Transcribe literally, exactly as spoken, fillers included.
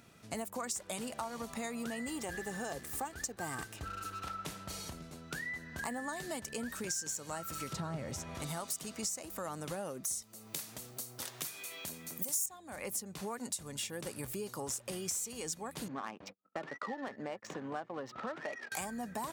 And of course, any auto repair you may need under the hood, front to back. An alignment increases the life of your tires and helps keep you safer on the roads. This summer, it's important to ensure that your vehicle's A C is working right, that the coolant mix and level is perfect, and the battery